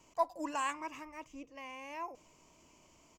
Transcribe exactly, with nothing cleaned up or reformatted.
ก็กูล้างมาทั้งอาทิตย์แล้ว